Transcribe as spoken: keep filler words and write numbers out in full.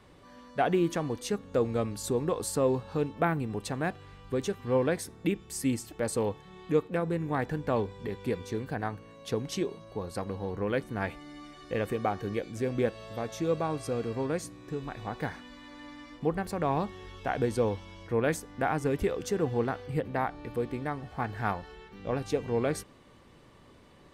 đã đi trong một chiếc tàu ngầm xuống độ sâu hơn ba nghìn một trăm mét với chiếc Rolex Deep Sea Special được đeo bên ngoài thân tàu để kiểm chứng khả năng chống chịu của dòng đồng hồ Rolex này. Đây là phiên bản thử nghiệm riêng biệt và chưa bao giờ được Rolex thương mại hóa cả. Một năm sau đó, tại Basel, Rolex đã giới thiệu chiếc đồng hồ lặn hiện đại với tính năng hoàn hảo, đó là chiếc Rolex